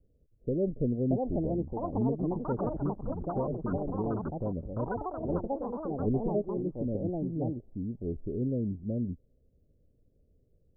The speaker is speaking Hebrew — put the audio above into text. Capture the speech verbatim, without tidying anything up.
שלום כאן רוני סוגן, אני חושב שהתקועה של ישראל פעם אחת, ולטובת אלה שמעריכים להקשיב או שאין להם זמן